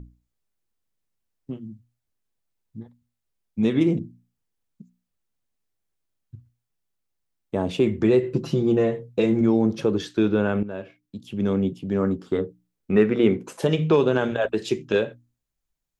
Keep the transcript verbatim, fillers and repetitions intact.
Hı. Ne ne bileyim. Yani şey Brad Pitt'in yine en yoğun çalıştığı dönemler iki bin on-iki bin on iki. Ne bileyim Titanic de o dönemlerde çıktı.